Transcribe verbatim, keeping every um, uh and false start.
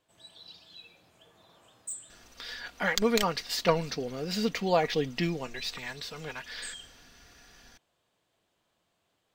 Alright, moving on to the stone tool. Now this is a tool I actually do understand, so I'm going to